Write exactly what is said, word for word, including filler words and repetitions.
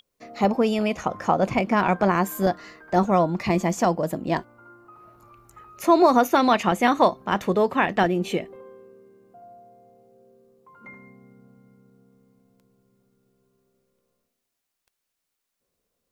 还不会因为烤烤得太干而不拉丝。等会儿我们看一下效果怎么样。葱末和蒜末炒香后，把土豆块倒进去，